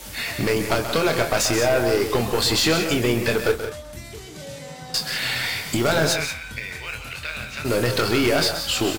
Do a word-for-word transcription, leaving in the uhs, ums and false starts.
Me impactó la capacidad de composición y de interpretación. Y va a lanzar, eh, bueno, lo está lanzando en estos días, su